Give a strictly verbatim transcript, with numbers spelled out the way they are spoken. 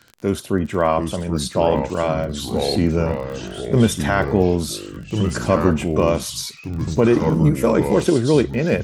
those three drops. Those I mean, the stalled drives, you see the, the missed tackles, some coverage busts. But it, you felt like Forsythe was really in it